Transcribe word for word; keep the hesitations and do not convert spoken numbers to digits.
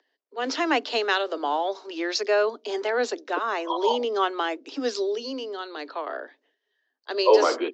One time I came out of the mall years ago, and there was a guy Oh, leaning on my he was leaning on my car. I mean, oh my just goodness.